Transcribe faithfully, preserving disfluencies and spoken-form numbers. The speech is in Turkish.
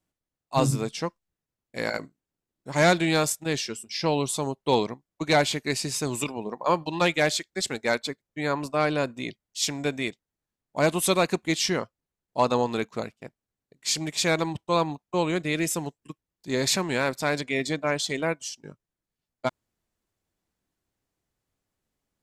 Hı Az hı. ya da çok. E, hayal dünyasında yaşıyorsun. Şu olursa mutlu olurum. Bu gerçekleşirse huzur bulurum. Ama bunlar gerçekleşmedi. Gerçek dünyamızda hala değil. Şimdi değil. Hayat o sırada akıp geçiyor. O adam onları kurarken. Şimdiki şeylerden mutlu olan mutlu oluyor. Diğeri ise mutluluk yaşamıyor. Yani sadece geleceğe dair şeyler düşünüyor.